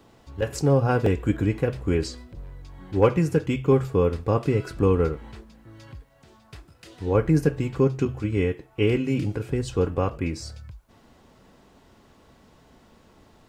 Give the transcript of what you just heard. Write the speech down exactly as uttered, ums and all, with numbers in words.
Let's now have a quick recap quiz. What is the T-code for Puppy Explorer? What is the T-code to create A L E interface for Bappies?